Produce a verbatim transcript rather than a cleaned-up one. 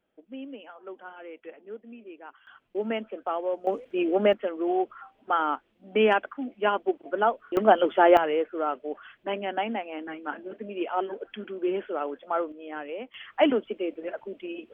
မင်းမင်အောင်လုပ်ထားတဲ့အတွက်အမျိုးသမီးတွေက women empower ဒီ women role မှာနေရာတစ်ခုရဖို့ဘယ်လောက်ရုန်းကန်လှုပ်ရှားရတယ်ဆိုတာကိုနိုင်ငံတိုင်းနိုင်ငံတိုင်းမှာအမျိုးသမီးတွေအားလုံးအတူတူပဲဆိုတာကိုကျမတို့မြင်ရတယ်အဲ့လိုဖြစ်တဲ့အတွက်အခုဒီ